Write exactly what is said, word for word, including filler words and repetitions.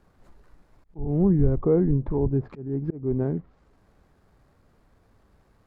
On lui accole une tour d'escalier hexagonale.